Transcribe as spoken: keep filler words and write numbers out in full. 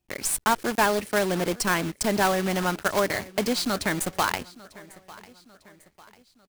Offer valid for a limited time. ten dollars minimum per order. Additional terms apply.